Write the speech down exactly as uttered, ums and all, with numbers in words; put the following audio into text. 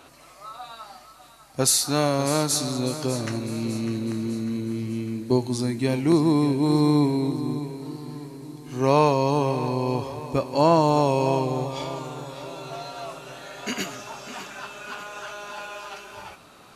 پس از غم بغض گلو راه به آه